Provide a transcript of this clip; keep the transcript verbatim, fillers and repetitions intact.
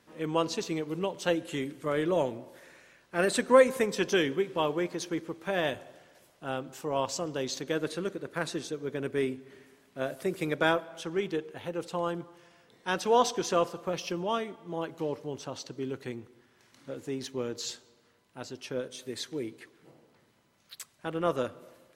in one sitting. It would not take you very long. And it's a great thing to do week by week as we prepare um, for our Sundays together, to look at the passage that we're going to be uh, thinking about, to read it ahead of time, and to ask yourself the question, why might God want us to be looking at these words as a church this week? And another